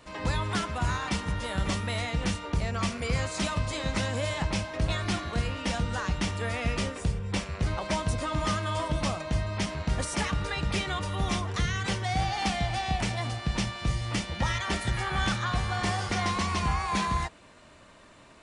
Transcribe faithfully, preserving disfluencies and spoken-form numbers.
Well, my body's been a mess, and I miss your ginger hair and the way you like the dress. I want you to come on over and stop making a fool out of me. Why don't you come on over there?